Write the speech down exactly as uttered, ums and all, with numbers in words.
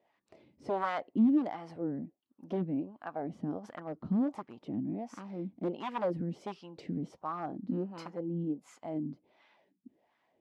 So that even as we're giving of ourselves and we're called to be generous, mm-hmm. and even as we're seeking to respond mm-hmm. to the needs and